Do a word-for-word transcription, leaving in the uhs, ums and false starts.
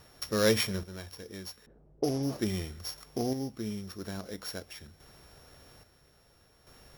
inspiration of the metta is all beings, all beings without exception.